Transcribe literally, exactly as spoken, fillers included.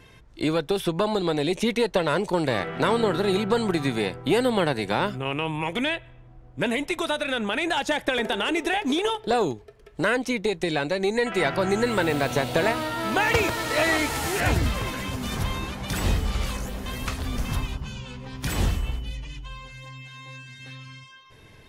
ಇವತ್ತು ಸುಬ್ಬಮ್ಮನ ಮನೇಲಿ ಚೀಟಿ ಎತ್ತೋಣ ಅನ್ಕೊಂಡೆ. ನಾವು ನೋಡಿದ್ರೆ ಇಲ್ಲಿ ಬಂದ್ಬಿಟ್ಟಿದೀವಿ. ಏನು ಮಾಡೋದೀಗ? ನನ್ನ ಮಗನೇ, ನನ್ನ ಹೆಂಡತಿ ಗೊತ್ತಾದ್ರೆ ನನ್ನ ಮನೆಯಿಂದ ಆಚೆ ಆಗ್ತಾಳೆ ಅಂತ ನಾನಿದ್ರೆ ನೀನು ಲವ್ ನಾನ್ ಚೀಟಿ ಎತ್ತಿಲ್ಲ ಅಂದ್ರೆ ನಿನ್ನ ಹೆಂಡತಿ ಯಾಕೋ ನಿನ್ನ ಮನೆಯಿಂದ ಆಚೆ ಆಗ್ತಾಳೆ ಮಾಡಿ.